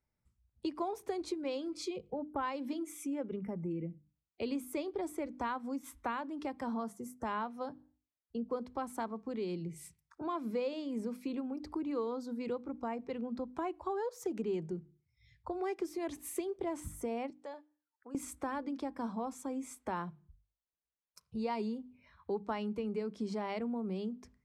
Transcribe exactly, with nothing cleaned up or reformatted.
E constantemente o pai vencia a brincadeira. Ele sempre acertava o estado em que a carroça estava enquanto passava por eles. Uma vez, o filho, muito curioso, virou para o pai e perguntou: pai, qual é o segredo? Como é que o senhor sempre acerta o estado em que a carroça está? E aí, o pai entendeu que já era o momento